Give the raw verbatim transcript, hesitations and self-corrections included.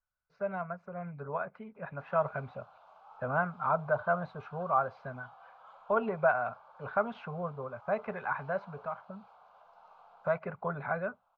السنة مثلا دلوقتي احنا في شهر خمسة، تمام، عدى خمس شهور على السنة. قول لي بقى الخمس شهور دول، فاكر الأحداث بتاعهم؟ فاكر كل حاجة؟